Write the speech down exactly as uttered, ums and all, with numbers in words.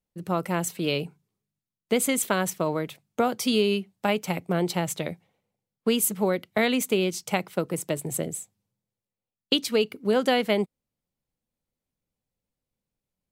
the podcast for you. This is Fast Forward, brought to you by Tech Manchester. We support early-stage tech-focused businesses. Each week, we'll dive in